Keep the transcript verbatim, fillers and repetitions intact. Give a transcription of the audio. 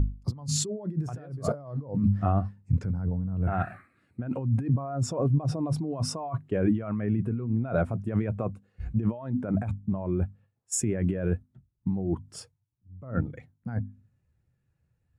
Alltså man såg i De Serbis ja, ögon. Ja. Inte den här gången heller. Nej. Men och det bara, en så, bara sådana små saker gör mig lite lugnare. För att jag vet att det var inte en ett noll seger mot Burnley. Nej.